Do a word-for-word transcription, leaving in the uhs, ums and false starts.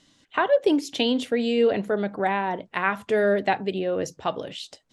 How do things change for you and for McRad after that video is published?